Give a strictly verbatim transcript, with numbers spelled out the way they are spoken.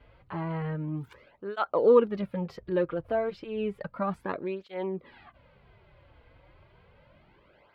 um, all of the different local authorities across that region.